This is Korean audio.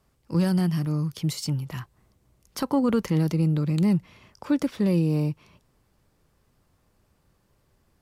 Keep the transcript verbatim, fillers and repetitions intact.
우연한 하루 김수지입니다. 첫 곡으로 들려드린 노래는 콜드플레이의